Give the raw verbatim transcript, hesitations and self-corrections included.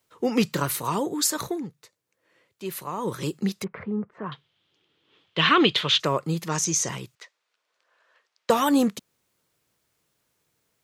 und mit einer Frau rauskommt. Die Frau redet mit dem Kind an. Der Hamid versteht nicht, was sie sagt. Da nimmt